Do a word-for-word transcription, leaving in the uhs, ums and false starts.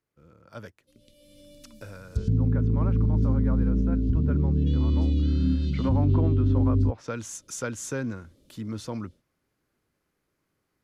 euh, avec. Euh, donc à ce moment-là, je commence à regarder la salle totalement différemment. Je me rends compte de son rapport salle, salle-scène qui me semble